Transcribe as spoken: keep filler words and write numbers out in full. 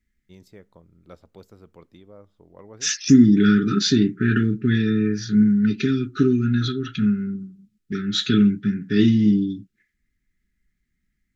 con las apuestas deportivas o algo así? Sí, la verdad sí, pero pues me quedo crudo en eso porque digamos que lo intenté y